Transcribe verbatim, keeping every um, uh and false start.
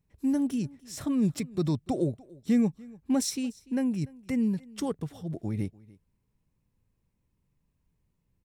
ꯅꯪꯒꯤ ꯁꯝ ꯆꯤꯛꯄꯗꯣ ꯇꯣꯛꯑꯣ꯫ ꯌꯦꯡꯉꯨ, ꯃꯁꯤ ꯅꯪꯒꯤ ꯇꯤꯟꯅ ꯆꯣꯠꯄ ꯐꯥꯎꯕ ꯑꯣꯏꯔꯦ꯫